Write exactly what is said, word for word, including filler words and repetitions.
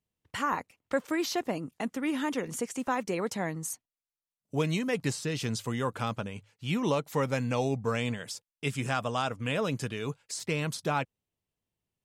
Pack for free shipping and three sixty-five day returns. When you make decisions for your company, you look for the no-brainers. If you have a lot of mailing to do, Stamps dot com